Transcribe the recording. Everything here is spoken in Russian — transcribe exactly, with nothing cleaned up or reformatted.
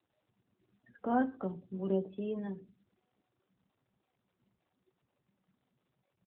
сказка буратино.